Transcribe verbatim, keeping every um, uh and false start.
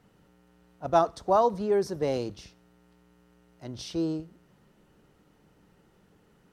about twelve years of age, and she